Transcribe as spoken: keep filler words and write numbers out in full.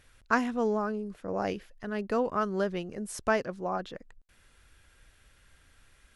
I have a longing for life, and I go on living in spite of logic.